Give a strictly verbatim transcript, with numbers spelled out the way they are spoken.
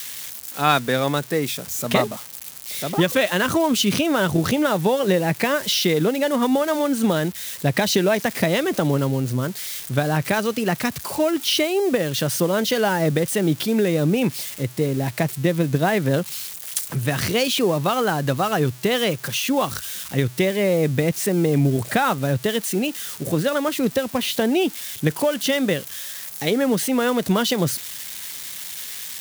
אה, ברמה תשע, סבבה. יפה, אנחנו ממשיכים ואנחנו הולכים לעבור ללהקה שלא ניגענו המון המון זמן, להקה שלא הייתה קיימת המון המון זמן, והלהקה הזאת היא להקת קולד צ'יימבר, שהסולן שלה בעצם הקים לימים את להקת דבל דרייבר, ואחרי שהוא עבר לדבר היותר קשוח, היותר בעצם מורכב, היותר רציני, הוא חוזר למשהו יותר פשטני, לקולד צ'יימבר. האם הם עושים היום את מה שהם עשו?